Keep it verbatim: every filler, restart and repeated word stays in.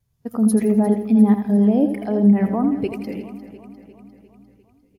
con su rival en la Lake Elmerton Victory.